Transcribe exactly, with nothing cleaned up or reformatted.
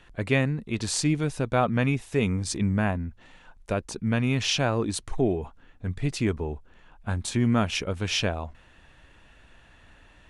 Again, it deceiveth about many things in man, that many a shell is poor and pitiable, and too much of a shell.